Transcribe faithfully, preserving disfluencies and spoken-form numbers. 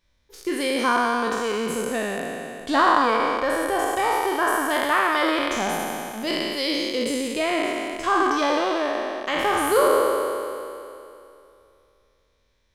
gesehen haben und reden zu können. Glaub mir, das ist das Beste, was du seit langem erlebt hast. Witzig, intelligent, tolle Dialoge, einfach super.